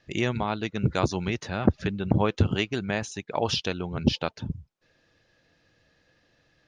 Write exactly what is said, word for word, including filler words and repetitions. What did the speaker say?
ehemaligen Gasometer finden heute regelmäßig Ausstellungen statt.